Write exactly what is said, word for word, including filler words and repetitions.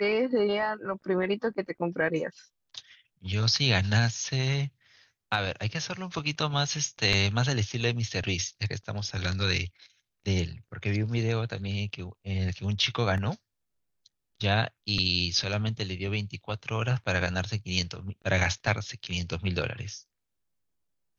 ¿Qué sería lo primerito que te comprarías? Yo si ganase, a ver, hay que hacerlo un poquito más, este, más al estilo de míster Beast, ya que estamos hablando de, de él, porque vi un video también que, en el que un chico ganó ya y solamente le dio veinticuatro horas para ganarse quinientos mil, para gastarse quinientos mil dólares.